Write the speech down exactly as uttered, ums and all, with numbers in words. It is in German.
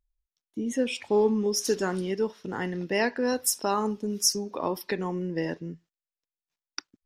Dieser Strom musste dann jedoch von einem bergwärts fahrenden Zug aufgenommen werden.